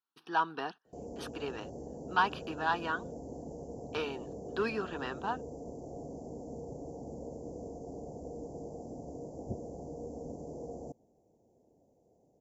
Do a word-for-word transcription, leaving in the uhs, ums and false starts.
Lambert escribe Mike y Brian en Do You Remember?